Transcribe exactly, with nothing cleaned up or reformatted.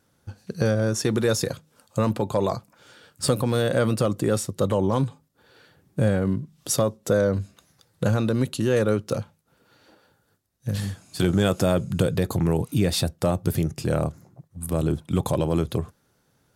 eh, C B D C. Har de på att kolla. Som kommer eventuellt ersätta dollarn. Eh, så att eh, det händer mycket grejer där ute. Eh. Så du menar att det, här, det kommer att ersätta befintliga valut, lokala valutor?